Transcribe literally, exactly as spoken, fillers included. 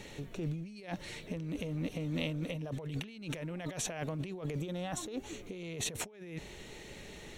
que vivía en, en, en, en la policlínica, en una casa contigua que tiene A C E, eh, se fue de...